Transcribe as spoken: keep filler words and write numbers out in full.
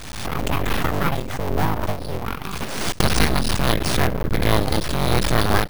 I got somebody who will you are. That's how I started, so we're going to go